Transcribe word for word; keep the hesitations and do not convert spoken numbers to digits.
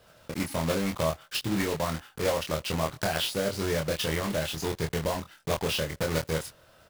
Itt van velünk a stúdióban a javaslatcsomag társszerzője, Becsei András, az o té pé Bank lakossági területért